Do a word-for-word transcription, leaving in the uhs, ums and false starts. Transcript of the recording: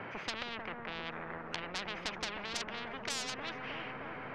precisamente por, además de esa estabilidad que indicábamos,